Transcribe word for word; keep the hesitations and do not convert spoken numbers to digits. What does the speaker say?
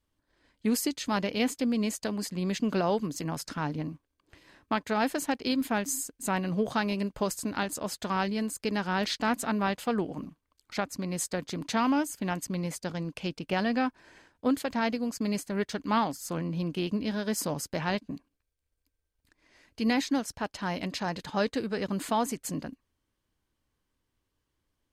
Justice war der erste Minister muslimischen Glaubens in Australien. Mark Dreyfus hat ebenfalls seinen hochrangigen Posten als Australiens Generalstaatsanwalt verloren. Schatzminister Jim Chalmers, Finanzministerin Katie Gallagher und Verteidigungsminister Richard Marles sollen hingegen ihre Ressorts behalten. Die Nationals-Partei entscheidet heute über ihren Vorsitzenden.